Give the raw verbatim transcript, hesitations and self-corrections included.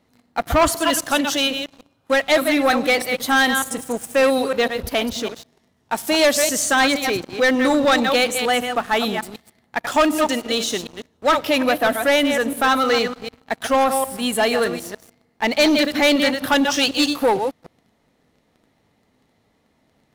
A prosperous country where everyone gets the chance to fulfil their potential. A fair society where no one gets left behind. A confident nation working with our friends and family across these islands. An independent country equal